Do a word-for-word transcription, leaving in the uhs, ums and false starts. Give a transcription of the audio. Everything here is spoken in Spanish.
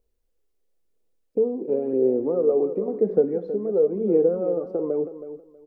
Sí, eh, bueno, la última que salió sí me la vi, era, o sea, me gustó.